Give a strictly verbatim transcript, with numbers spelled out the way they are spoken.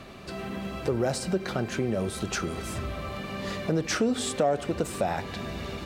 The rest of the country knows the truth. And the truth starts with the fact